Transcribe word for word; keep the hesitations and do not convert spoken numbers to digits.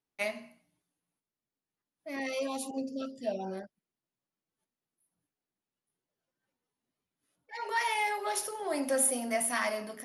É. É, eu acho muito bacana. Eu, go- é, eu gosto muito, assim, dessa área do